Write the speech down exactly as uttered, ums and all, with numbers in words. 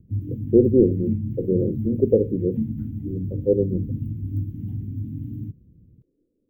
Después de unir, abrieron cinco partidos y empataron uno.